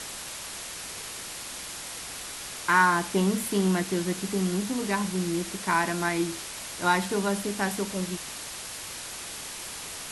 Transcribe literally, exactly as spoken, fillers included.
Ah, tem sim, Matheus. Aqui tem muito lugar bonito, cara, mas eu acho que eu vou aceitar seu convite.